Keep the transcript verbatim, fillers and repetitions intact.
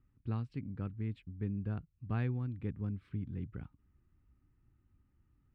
Plastic garbage ꯕꯤꯟꯗ buy one get one free ꯂꯩꯕ꯭ꯔꯥ?